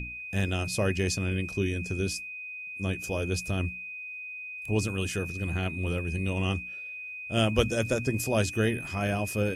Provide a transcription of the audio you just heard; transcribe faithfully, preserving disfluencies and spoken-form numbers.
And uh, sorry, Jason, I didn't clue you into this Nightfly this time. I wasn't really sure if it was going to happen with everything going on. Uh, but that, that thing flies great, high alpha.